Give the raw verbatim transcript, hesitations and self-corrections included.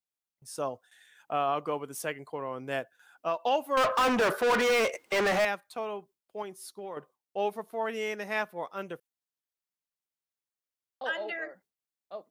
So uh, I'll go with the second quarter on that. Uh, over under forty-eight and a half total points scored. Over forty-eight and a half or under? Oh, under. Over. Oh,